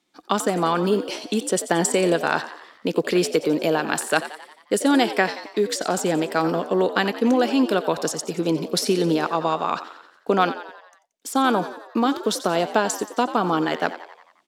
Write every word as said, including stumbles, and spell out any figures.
asema on niin itsestään selvää niin kuin kristityn elämässä. Ja se on ehkä yksi asia, mikä on ollut ainakin mulle henkilökohtaisesti hyvin niin kuin silmiä avaavaa, kun on saanut matkustaa ja päässyt tapaamaan näitä